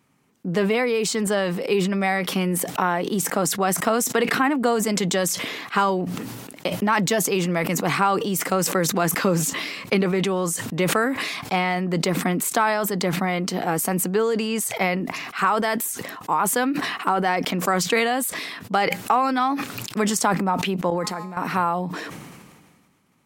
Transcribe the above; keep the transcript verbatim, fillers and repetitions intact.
the variations of Asian Americans, uh, East Coast, West Coast, but it kind of goes into just how, not just Asian Americans, but how East Coast versus West Coast individuals differ, and the different styles, the different uh, sensibilities, and how that's awesome, how that can frustrate us. But all in all, we're just talking about people. We're talking about how